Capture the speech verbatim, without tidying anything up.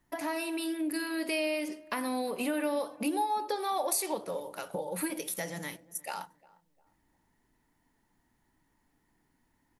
タイミングで、あの、いろいろリモートのお仕事がこう増えてきたじゃないですか。